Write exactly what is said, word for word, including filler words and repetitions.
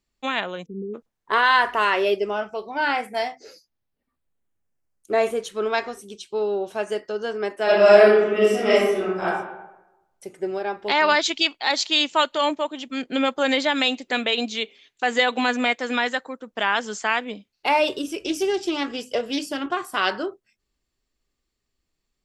com ela, entendeu? Ah, tá. E aí demora um pouco mais, né? Aí você, tipo, não vai conseguir, tipo, fazer todas as metas agora no primeiro semestre, no caso. Tem que demorar um É, pouco. eu acho que acho que faltou um pouco de- no meu planejamento também de fazer algumas metas mais a curto prazo, sabe? É, isso, isso que eu tinha visto. Eu vi isso ano passado.